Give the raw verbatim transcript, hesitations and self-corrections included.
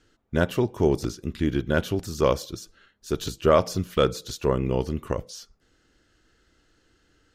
Natural causes included natural disasters such as droughts and floods destroying northern crops.